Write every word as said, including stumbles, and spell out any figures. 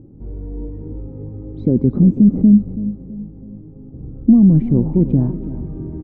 守着空心村，默默守护着